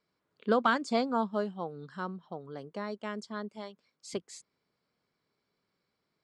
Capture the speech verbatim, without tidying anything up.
老闆請我去紅磡鴻齡街間餐廳食